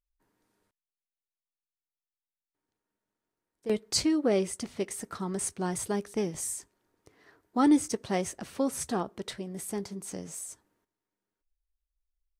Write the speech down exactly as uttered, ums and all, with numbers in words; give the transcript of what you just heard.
There are two ways to fix a comma splice like this. One is to place a full stop between the sentences.